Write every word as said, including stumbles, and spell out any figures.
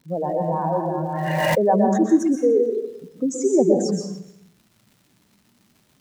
Voilà, elle a, elle a, elle a montré tout ce qui était possible avec son